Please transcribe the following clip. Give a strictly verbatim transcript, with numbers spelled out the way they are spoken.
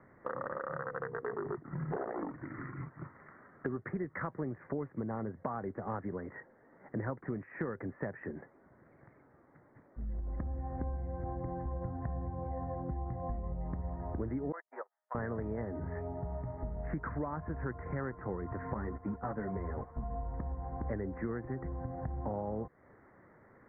The repeated couplings forced Manana's body to ovulate and helped to ensure conception. When the ordeal finally ends, she crosses her territory to find the other male and endures it all